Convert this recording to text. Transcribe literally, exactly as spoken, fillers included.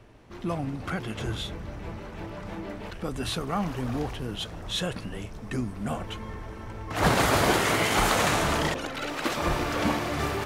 long predators. But the surrounding waters certainly do not.